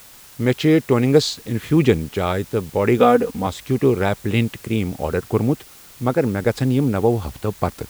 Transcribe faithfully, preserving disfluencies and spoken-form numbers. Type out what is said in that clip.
مےٚ چھ Twinings infusion چاے تہٕ body guard mosquito repellent cream order کوٚرمُت مگر مےٚ گژھَن یِم نَوو ہفتو پتہٕ۔